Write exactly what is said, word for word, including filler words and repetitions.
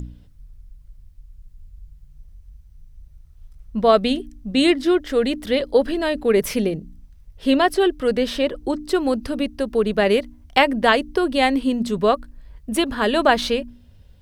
ববি বিরজূর চরিত্রে অভিনয় করেছিলেন, হিমাচল প্রদেশের উচ্চ মধ্যবিত্ত পরিবারের এক দায়িত্বজ্ঞানহীন যুবক যে ভালোবাসে